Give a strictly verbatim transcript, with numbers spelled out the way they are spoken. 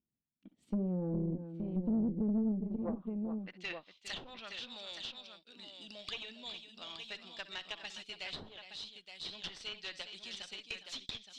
C'est euh, vraiment en fait, euh, ça change un peu mon, ça change un peu mon, mon rayonnement, en fait, mon, ma capacité d'agir. Et donc j'essaie d'appliquer une certaine éthique